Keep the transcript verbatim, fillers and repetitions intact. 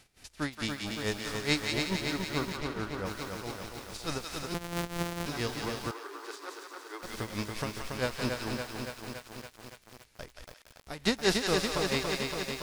three D and create so the I did this